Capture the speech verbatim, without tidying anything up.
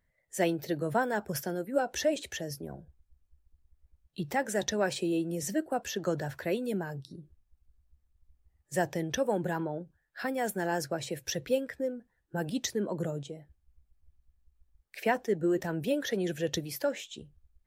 Zaintrygowana postanowiła przejść przez nią. I tak zaczęła się jej niezwykła przygoda w krainie magii. Za tęczową bramą Hania znalazła się w przepięknym, magicznym ogrodzie. Kwiaty były tam większe niż w rzeczywistości,